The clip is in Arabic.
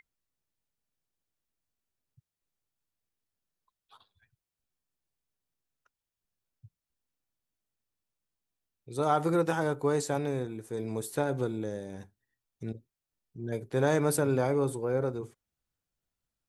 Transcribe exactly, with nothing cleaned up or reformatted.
زي على فكرة دي حاجة كويسة يعني في المستقبل، آه، إن- إنك تلاقي مثلا لعيبة صغيرة